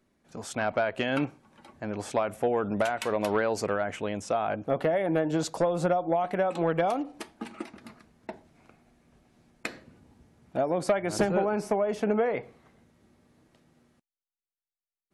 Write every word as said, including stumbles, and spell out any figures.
It'll snap back in, and it'll slide forward and backward on the rails that are actually inside. Okay, and then just close it up, lock it up, and we're done? That looks like a That's simple it. installation to me.